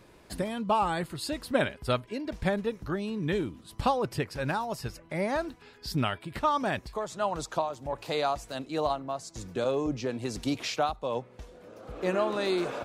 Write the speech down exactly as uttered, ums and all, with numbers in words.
Stand by for six minutes of independent green news, politics, analysis, and snarky comment. Of course, no one has caused more chaos than Elon Musk's Doge and his Geek Stapo. In only